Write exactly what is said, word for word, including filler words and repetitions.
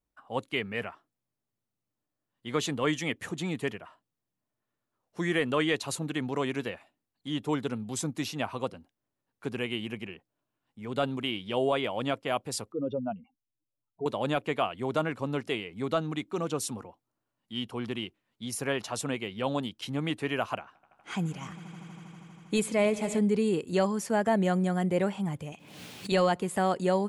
어깨에 매라. 이것이 너희 중에 표징이 되리라. 후일에 너희의 자손들이 물어 이르되 이 돌들은 무슨 뜻이냐 하거든 그들에게 이르기를 요단물이 여호와의 언약궤 앞에서 끊어졌나니 곧 언약궤가 요단을 건널 때에 요단물이 끊어졌으므로 이 돌들이 이스라엘 자손에게 영원히 기념이 되리라 하라 하니라. 이스라엘 자손들이 여호수아가 명령한 대로 행하되 여호와께서 여호수아